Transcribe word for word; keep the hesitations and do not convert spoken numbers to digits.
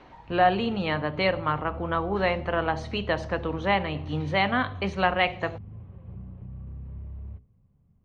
La línia de terme reconeguda entre les fites catorzena i quinzena és la recta